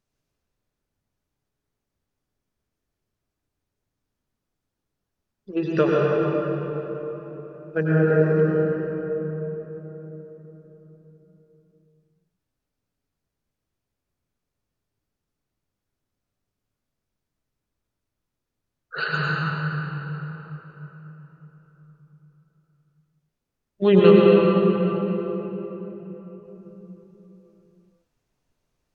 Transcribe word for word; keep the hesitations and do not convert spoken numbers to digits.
Listo. Bueno, dale. Uy, no.